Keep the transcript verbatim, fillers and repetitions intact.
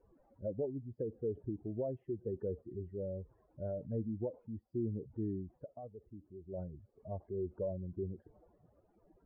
Uh, what would you say to those people? Why should they go to Israel? Uh, maybe what have you seen it do to other people's lives after they've gone and been exposed?